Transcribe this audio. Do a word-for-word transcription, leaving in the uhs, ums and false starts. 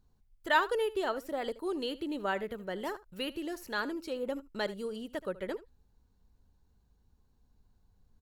త్రాగునీటి అవసరాలకు నీటిని వాడటం వల్ల వీటిలో స్నానం చేయడం మరియు ఈత కొట్టడం